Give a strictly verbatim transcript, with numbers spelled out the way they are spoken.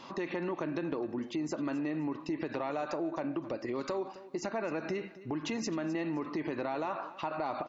kennuu kan danda'u bulchiinsa manneen murtii federaalaa ta'uu kan dubbate yoo ta'u isa kana irratti bulchiinsi manneen murtii federaalaa har'aaf